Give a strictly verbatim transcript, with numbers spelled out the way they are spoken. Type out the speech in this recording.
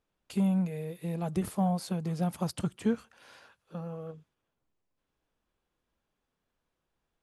King et, et la défense des infrastructures. Euh,